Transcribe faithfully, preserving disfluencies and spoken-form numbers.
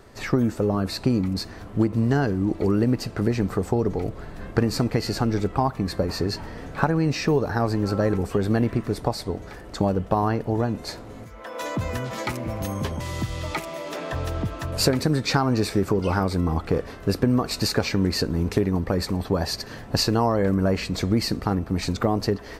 through for live schemes with no or limited provision for affordable, but in some cases hundreds of parking spaces, how do we ensure that housing is available for as many people as possible to either buy or rent? So in terms of challenges for the affordable housing market, there's been much discussion recently, including on Place Northwest, a scenario in relation to recent planning permissions granted